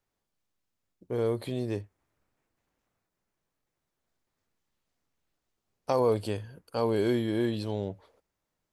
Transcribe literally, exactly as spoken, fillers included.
Euh, aucune idée. Ah ouais, ok. Ah ouais, eux, eux, ils ont...